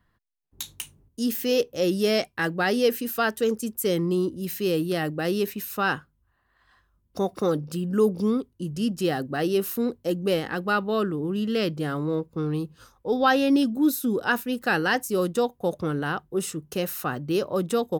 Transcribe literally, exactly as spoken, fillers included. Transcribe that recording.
Ife ẹ̀yẹ àgbáyé FIFA twenty ten ní ife ẹ̀yẹ àgbáyé FIFA kọkàndínlógún ìdíje àgbáyé fún ẹgbẹ́ agbábọ́ọ̀lù orílẹ̀-èdè àwọn ọkùnrin. Ó wáyé ní Gúúsù Áfíríkà láti ọjọ́ kọkànlá oṣù kẹfà dé ọjọ́